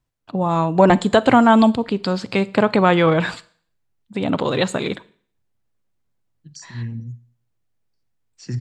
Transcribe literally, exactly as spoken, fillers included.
Wow. Bueno, aquí está tronando un poquito, así que creo que va a llover. Así ya no podría salir. Sí, sí,